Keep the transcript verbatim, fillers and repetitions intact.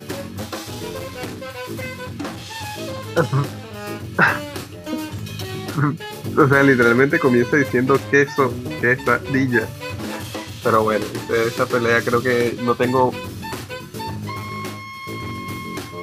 O sea, literalmente comienza diciendo queso, quesadilla. Pero bueno, esta pelea creo que no tengo